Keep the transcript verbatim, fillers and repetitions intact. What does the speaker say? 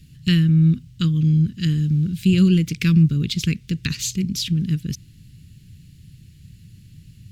um, on um, viola da gamba, which is like the best instrument ever.